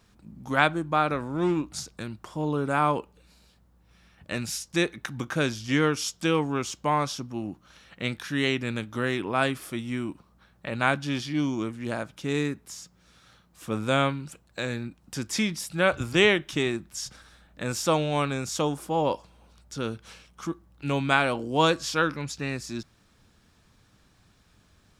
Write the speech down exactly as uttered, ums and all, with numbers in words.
grab it by the roots and pull it out and stick, because you're still responsible in creating a great life for you. And not just you, if you have kids, for them, and to teach their kids, and so on and so forth, to no matter what circumstances.